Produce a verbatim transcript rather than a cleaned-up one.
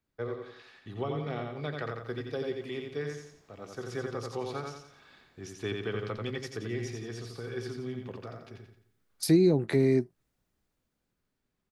igual una, una carterita ahí de clientes para hacer ciertas cosas, este, pero también experiencia y eso, está- eso es muy importante. Sí, aunque